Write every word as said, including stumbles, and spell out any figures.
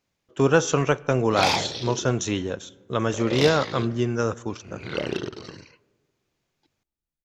Les obertures són rectangulars, molt senzilles, la majoria amb llinda de fusta.